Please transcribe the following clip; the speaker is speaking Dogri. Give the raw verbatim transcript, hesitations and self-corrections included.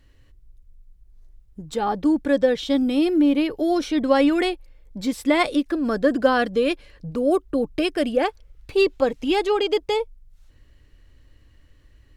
जादू प्रदर्शन ने मेरे होश डुआई ओड़े जिसलै इक मददगार दे दो टोटे करियै फ्ही परतियै जोड़ी दित्ते।